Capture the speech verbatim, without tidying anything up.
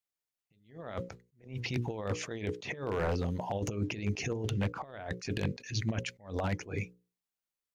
In Europe, many people are afraid of terrorism, although getting killed in a car accident is much more likely.